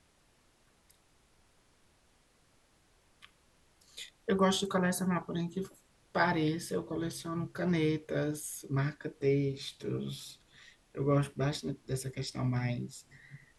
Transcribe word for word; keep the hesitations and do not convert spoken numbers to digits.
Eu gosto de colecionar, por que pareça, eu coleciono canetas, marca-textos. Eu gosto bastante dessa questão mais